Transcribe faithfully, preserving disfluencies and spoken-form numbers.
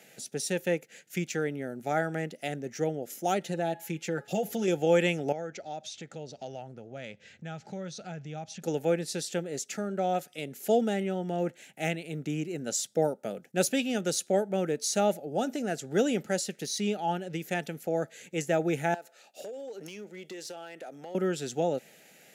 a specific feature in your environment, and the drone will fly to that feature, hopefully avoiding large obstacles along the way. Now, of course, uh, the obstacle avoidance system is turned off in full manual mode and indeed in the sport mode. Now, speaking of the sport mode itself, one thing that's really impressive to see on the Phantom four is that we have whole new redesigned motors as well as